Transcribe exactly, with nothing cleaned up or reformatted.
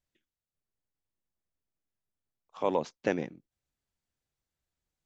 خلاص تمام.